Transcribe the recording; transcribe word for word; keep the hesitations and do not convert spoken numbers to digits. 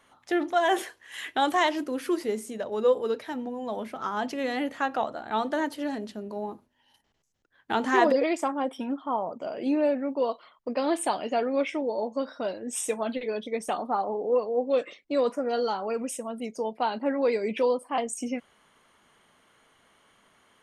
就是不然，然后他还是读数学系的，我都我都看懵了。我说啊，这个原来是他搞的，然后但他确实很成功啊。然后他还被那我觉得这个想法挺好的，因为如果我刚刚想了一下，如果是我，我会很喜欢这个这个想法。我我我会，因为我特别懒，我也不喜欢自己做饭。他如果有一周的菜提前